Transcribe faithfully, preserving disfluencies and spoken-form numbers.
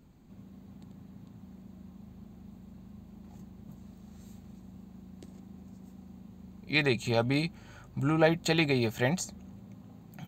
ये देखिए अभी ब्लू लाइट चली गई है फ्रेंड्स।